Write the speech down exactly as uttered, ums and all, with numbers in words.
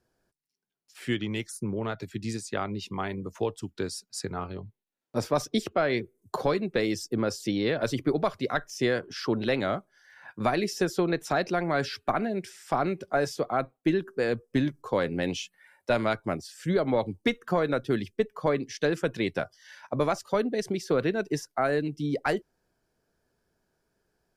für die nächsten Monate, für dieses Jahr nicht mein bevorzugtes Szenario. Was, was ich bei Coinbase immer sehe, also ich beobachte die Aktie schon länger, weil ich sie so eine Zeit lang mal spannend fand als so eine Art Bill, äh, Bitcoin, Mensch. Da merkt man es. Früh am Morgen Bitcoin natürlich, Bitcoin Stellvertreter. Aber was Coinbase mich so erinnert, ist an die alten